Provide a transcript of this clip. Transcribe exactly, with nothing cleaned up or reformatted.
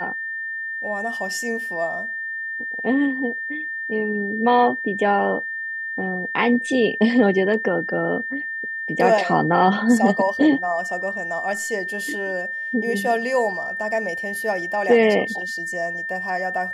哇，那好幸福啊！嗯，猫比较嗯安静，我觉得狗狗比较吵对，闹。小狗很闹，小狗很闹，而且就是因为需要遛嘛，大概每天需要一到两个小对，时的时间，你带它要带